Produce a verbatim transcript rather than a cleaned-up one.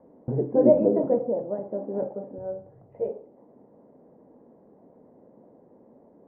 So that is the question. What's your favorite personal trait?